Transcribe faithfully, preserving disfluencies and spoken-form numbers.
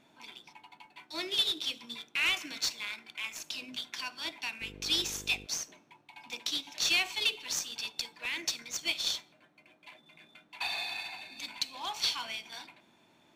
Only give me as much land as can be covered by my three steps. The king cheerfully proceeded to grant him his wish. The dwarf, however,